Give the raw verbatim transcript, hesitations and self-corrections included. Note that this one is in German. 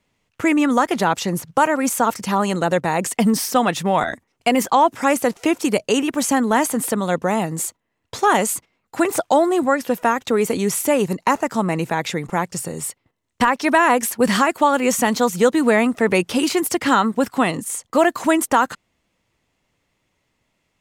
premium luggage options, buttery soft Italian leather bags, and so much more. And is all priced at fifty to eighty percent less than similar brands. Plus, Quince only works with factories that use safe and ethical manufacturing practices. Pack your bags with high-quality essentials you'll be wearing for vacations to come with Quince. Go to quince dot com.